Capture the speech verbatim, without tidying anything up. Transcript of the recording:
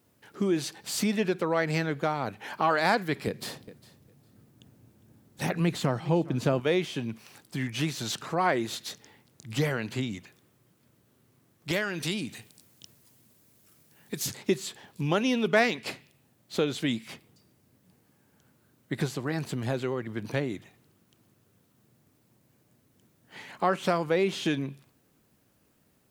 who is seated at the right hand of God, our advocate. That makes our hope and salvation through Jesus Christ guaranteed. Guaranteed. It's, it's money in the bank, so to speak, because the ransom has already been paid. Our salvation